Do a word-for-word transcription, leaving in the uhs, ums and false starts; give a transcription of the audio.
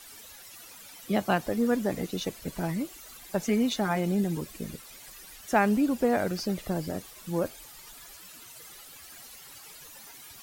या पातळीवर जाण्याची शक्यता आहे, असेही शहा यांनी नमूद केले. चांदी रुपये अडुसष्ट हजार वर